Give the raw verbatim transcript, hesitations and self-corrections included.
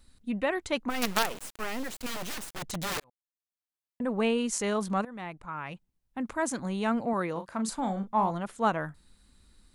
You'd better take my advice, for I understand just what to do." And away sails Mother Magpie, and presently young Oriole comes home all in a flutter.